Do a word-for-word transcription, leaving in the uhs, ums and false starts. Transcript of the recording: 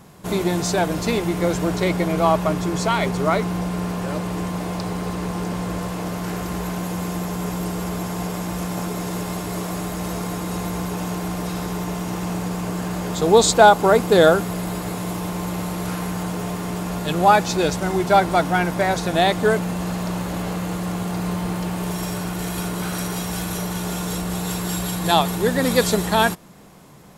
Feed in seventeen because we're taking it off on two sides, right? Yep. So we'll stop right there and watch this. Remember we talked about grinding fast and accurate? Now, you're going to get some con